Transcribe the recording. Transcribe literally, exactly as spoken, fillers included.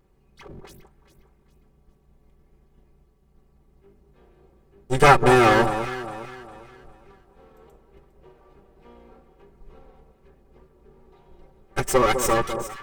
We got mail. X O X O.